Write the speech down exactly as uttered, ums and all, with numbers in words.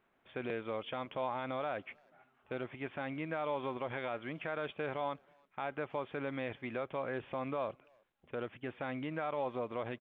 سه هزار شم تا انارک. ترافیک سنگین در آزاد راه قزوین کرج تهران حد فاصله مهرویلا تا استاندارد. ترافیک سنگین در آزاد راه